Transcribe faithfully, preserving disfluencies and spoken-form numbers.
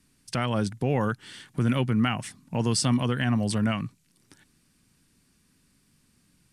stylized boar with an open mouth, although some other animals are known.